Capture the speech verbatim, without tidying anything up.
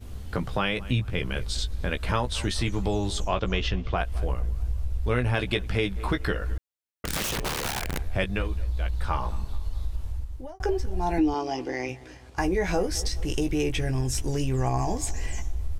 compliant e-payments, and accounts receivables automation platform. Learn how to get paid quicker. headnote dot com. Welcome to the Modern Law Library. I'm your host, the A B A Journal's Lee Rawls,